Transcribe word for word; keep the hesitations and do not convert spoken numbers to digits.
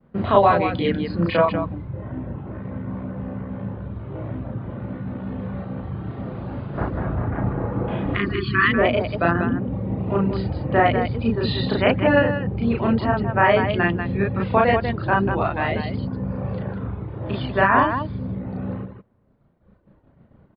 Power gegeben zum Joggen. Also ich war in der S-Bahn und da ist diese Strecke, die unterm Wald lang führt, bevor der Zug Randow erreicht. Ich saß